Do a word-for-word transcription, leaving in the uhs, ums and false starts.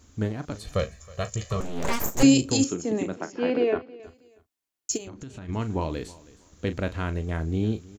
Простые истины. Серия семь. ดร. ไซมอน วอลเลซ เป็นประธานในงานนี้